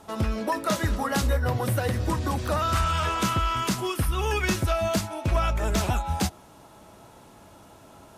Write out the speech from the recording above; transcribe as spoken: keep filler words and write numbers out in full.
Mboka bibulange no musayi kuduka kusubizo kukwagala